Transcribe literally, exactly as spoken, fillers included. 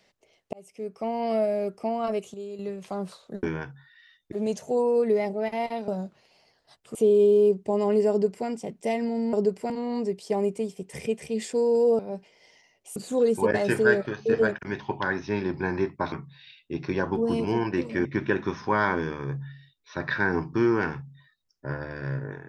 Parce que quand, euh, quand avec les, le, enfin, le, le métro, le R E R, euh, c'est pendant les heures de pointe, il y a tellement d'heures de pointe, et puis en été, il fait très très chaud. Euh, c'est toujours laisser Ouais, c'est passer. vrai que c'est vrai euh, que le métro parisien il est blindé de partout et qu'il y a beaucoup de Ouais, monde et que, que quelquefois euh, ça craint un peu, hein. Euh,